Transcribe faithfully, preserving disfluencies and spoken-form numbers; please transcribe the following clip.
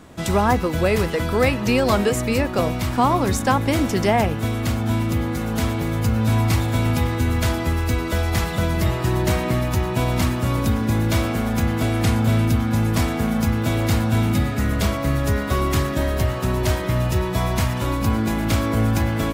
Drive away with a great deal on this vehicle. Call or stop in today.